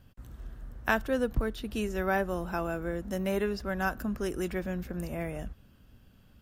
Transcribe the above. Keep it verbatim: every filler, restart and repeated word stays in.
After the Portuguese arrival, however, the natives were not completely driven from the area.